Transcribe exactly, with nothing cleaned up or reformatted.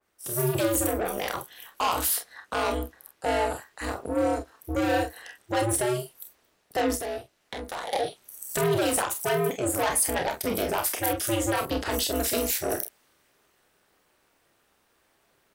three days in a row now off. Um, uh, we're, we're Wednesday, Thursday, and Friday. Three days off. When is the last time I got three days off? Can I please not be punched in the face for